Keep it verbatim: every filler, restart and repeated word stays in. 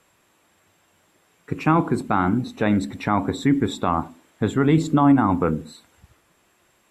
Kochalka's band, James Kochalka Superstar, has released nine albums.